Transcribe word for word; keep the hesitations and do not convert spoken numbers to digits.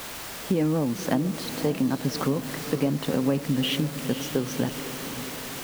He arose and, taking up his crook, began to awaken the sheep that still slept.